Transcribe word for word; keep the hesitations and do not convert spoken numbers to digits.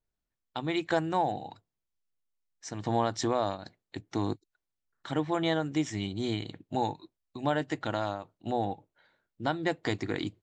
アメリカの、その友達は、えっと、カリフォルニアのディズニーに、もう生まれてから、もう何百回ってくらい行っ